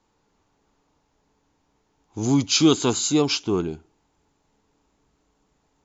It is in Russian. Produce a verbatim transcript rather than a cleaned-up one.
вы че совсем что ли